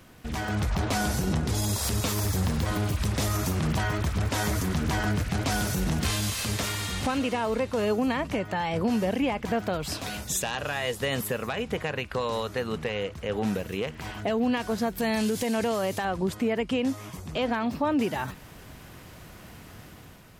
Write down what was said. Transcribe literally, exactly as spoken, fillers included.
Joan dira aurreko egunak eta egun berriak datoz. Zaharra ez den zerbait ekarriko ote dute egun berriek? Egunak osatzen duten oro eta guztiarekin egan joan dira.